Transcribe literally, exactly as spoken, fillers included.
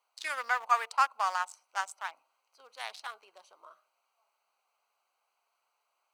Do you remember what we talked about last last time? 住在上帝的什么？